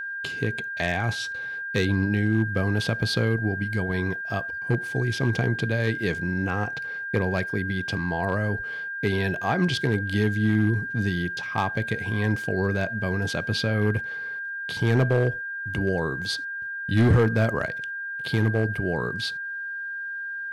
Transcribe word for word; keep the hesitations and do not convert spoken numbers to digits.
kick ass. A new bonus episode will be going up hopefully sometime today. If not, it'll likely be tomorrow. And I'm just going to give you the topic at hand for that bonus episode. Cannibal dwarves. You heard that right. Cannibal dwarves.